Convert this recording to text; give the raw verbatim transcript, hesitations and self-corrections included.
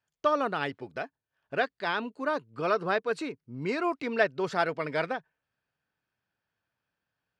तल नआइपुग्दा र काम कुरा गलत भएपछि मेरो टिमलाई दोषारोपण गर्दा